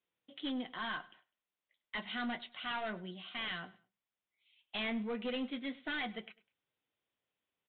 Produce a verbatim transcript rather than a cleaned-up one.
waking up of how much power we have. And we're getting to decide the